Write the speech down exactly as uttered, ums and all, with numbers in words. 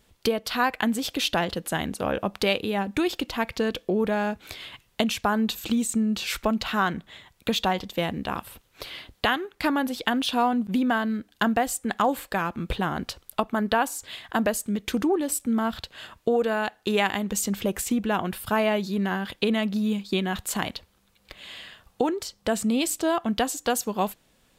der Tag an sich gestaltet sein soll, ob der eher durchgetaktet oder entspannt, fließend, spontan gestaltet werden darf. Dann kann man sich anschauen, wie man am besten Aufgaben plant. Ob man das am besten mit To-Do-Listen macht oder eher ein bisschen flexibler und freier, je nach Energie, je nach Zeit. Und das nächste, und das ist das, worauf